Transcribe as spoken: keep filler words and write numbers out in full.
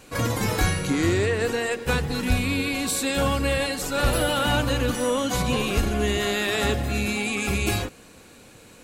Και δεκατρείς αιώνες άνεργος γυρεύει